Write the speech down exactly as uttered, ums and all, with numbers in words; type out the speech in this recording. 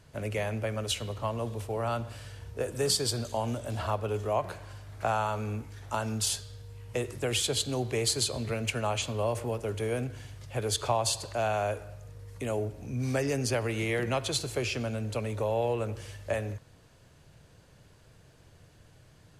and again by Minister McConlogue beforehand, this is an uninhabited rock, um, and it, there's just no basis under international law for what they're doing. It has cost uh, you know, millions every year, not just the fishermen in Donegal and, and